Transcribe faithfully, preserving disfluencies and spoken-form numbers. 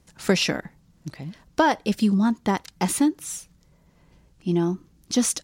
for sure. Okay. But if you want that essence, you know, just